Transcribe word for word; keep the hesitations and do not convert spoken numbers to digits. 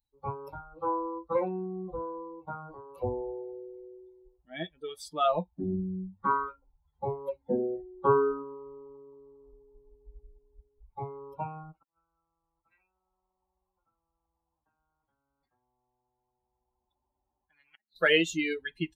Right? I'll do it slow. Phrase, you repeat the